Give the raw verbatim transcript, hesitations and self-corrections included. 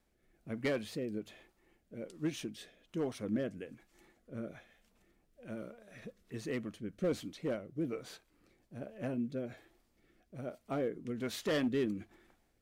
I'm glad to say that uh, Richard's daughter, Madeline, uh, uh, is able to be present here with us, uh, and uh, uh, I will just stand in